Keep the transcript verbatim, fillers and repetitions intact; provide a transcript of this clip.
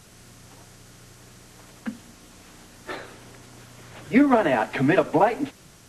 You run out, commit a blatant